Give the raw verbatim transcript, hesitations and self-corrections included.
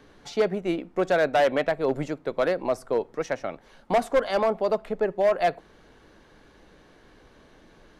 Russia ভীতি প্রচারের দায়ে মেটাকে অভিযুক্ত করে মস্কো প্রশাসন। মস্কোর এমন পদক্ষেপের পর এক